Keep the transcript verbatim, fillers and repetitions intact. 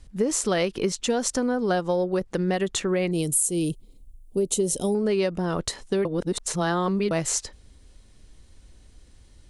This lake is just on a level with the Mediterranean Sea, which is only about thirty kilometers west.